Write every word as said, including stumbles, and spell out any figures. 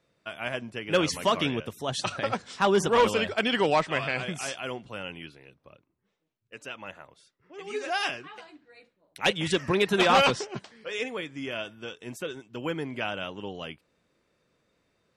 I, I hadn't taken. No, it out he's of my fucking with yet. the fleshlight. How is it? Gross, by the way? I need to go wash my no, hands. I, I, I don't plan on using it, but it's at my house. What, what is that? How ungrateful! I'd use it. Bring it to the office. But anyway, the uh, the instead of, the women got a little like